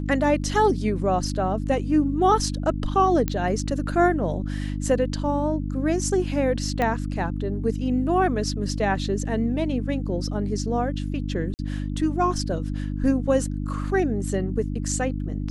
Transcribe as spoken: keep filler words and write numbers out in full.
"And I tell you, Rostov, that you must apologize to the colonel," said a tall, grizzly-haired staff captain with enormous mustaches and many wrinkles on his large features to Rostov, who was crimson with excitement.